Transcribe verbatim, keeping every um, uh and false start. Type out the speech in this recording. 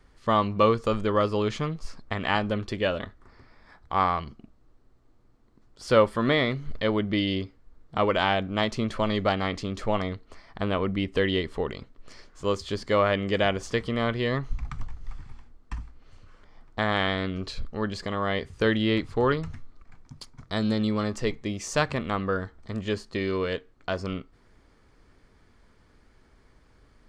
from both of the resolutions and add them together. Um, so for me, it would be, I would add nineteen twenty by nineteen twenty, and that would be thirty-eight forty. So let's just go ahead and get out a sticky note here, and we're just going to write thirty-eight forty, and then you want to take the second number and just do it as an